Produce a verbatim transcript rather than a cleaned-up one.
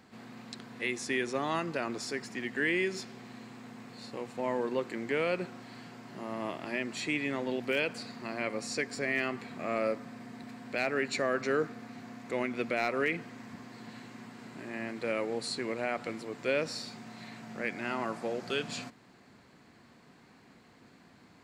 A C is on, down to sixty degrees. So far we're looking good. Uh, I am cheating a little bit. I have a six amp uh, battery charger going to the battery, and uh, we'll see what happens with this. Right now our voltage